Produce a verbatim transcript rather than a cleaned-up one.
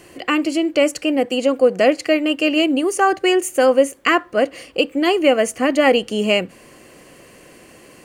Antigen test के नतीजों को दर्ज करने के लिए new south Wales service app पर एक नई व्यवस्था जारी की है।